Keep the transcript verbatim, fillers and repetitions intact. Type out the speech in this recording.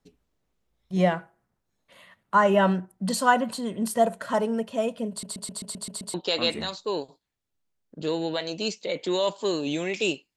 Yeah. I um decided to, instead of cutting the cake into to, to, to, to, to, क्या हाँ कहते हैं जी। उसको जो वो बनी थी स्टैचू ऑफ यूनिटी